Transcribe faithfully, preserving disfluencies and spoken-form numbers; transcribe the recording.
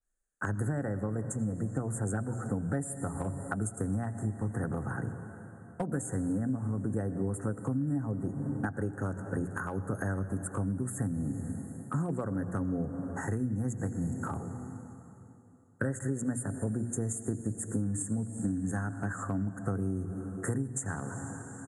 A dvere vo väčšine bytov sa zabuchnú bez toho, aby ste nejaký potrebovali. Obesenie mohlo byť aj dôsledkom nehody, napríklad pri autoerotickom dusení. Hovorme tomu hry nezbedníkov. Prešli sme sa po byte s typickým smutným zápachom, ktorý kričal